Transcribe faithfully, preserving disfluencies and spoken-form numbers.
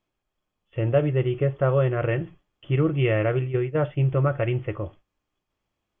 Sendabiderik ez dagoen arren, kirurgia erabili ohi da sintomak arintzeko.